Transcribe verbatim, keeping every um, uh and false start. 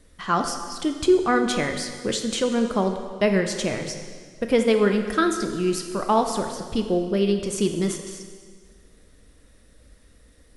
house stood two armchairs, which the children called beggars' chairs, because they were in constant use for all sorts of people waiting to see the missus.